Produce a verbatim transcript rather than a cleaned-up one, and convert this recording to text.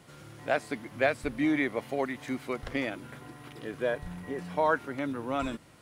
That's the, that's the beauty of a forty-two foot pin, is that it's hard for him to run in.